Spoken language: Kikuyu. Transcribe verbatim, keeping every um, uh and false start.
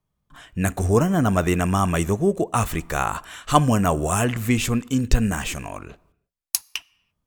na kũhũrana na mathĩna ma maitho gũkũ Afrika hamwe na World Vision International.